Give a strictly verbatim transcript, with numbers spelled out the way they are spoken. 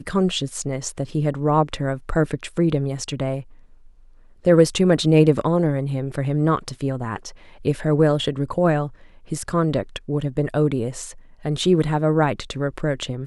consciousness that he had robbed her of perfect freedom yesterday. There was too much native honor in him for him not to feel that, if her will should recoil, his conduct would have been odious, and she would have a right to reproach him.